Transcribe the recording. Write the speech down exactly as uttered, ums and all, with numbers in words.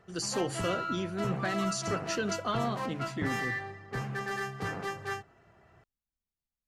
the sofa even when instructions are included.